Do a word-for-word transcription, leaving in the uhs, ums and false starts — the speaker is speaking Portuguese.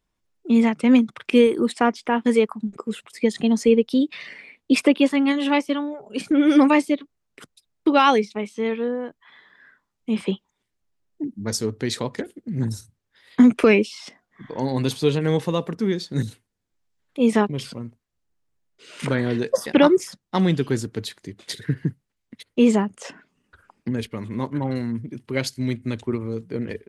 Exatamente, porque o Estado está a fazer com que os portugueses queiram sair daqui. Isto daqui a cem anos vai ser um. Isto não vai ser Portugal, isto vai ser. eh, Enfim, Vai ser outro país qualquer, pois, onde as pessoas já não vão falar português. exato. Mas pronto. Bem, olha, Mas há, pronto, há muita coisa para discutir. exato. Mas pronto, não, não pegaste muito na curva. Eu,